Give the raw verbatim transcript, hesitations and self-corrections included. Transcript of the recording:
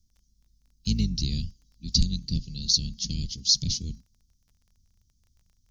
In India, lieutenant governors are in charge of special